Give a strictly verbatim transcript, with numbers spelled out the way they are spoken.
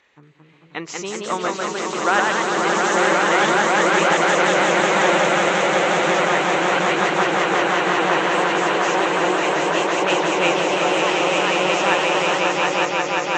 and seemed almost to run.